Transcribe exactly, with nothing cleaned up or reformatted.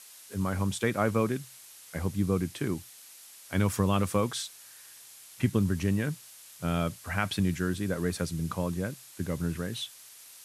in my home state. I voted. I hope you voted too. I know for a lot of folks, people in Virginia, uh, perhaps in New Jersey, that race hasn't been called yet, the governor's race.